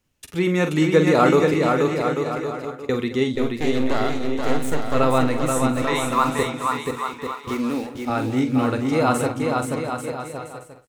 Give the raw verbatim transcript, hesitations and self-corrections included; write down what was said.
premier league ಅಲ್ಲಿ ಆಡೋಕೆ ಆಡೋಕೆ ಆಡೋಕೆ ಅವರಿಗೆ ಇವರಿಗೆ ಕೆಲಸ ಪರವಾನಗಿ ಇನ್ನು ಆ ಲೀಗ್ ನೋಡಕ್ಕೆ ಆಸಕ್ತಿ ಆಸಕ್ತಿ ಆಸಕ್ತಿ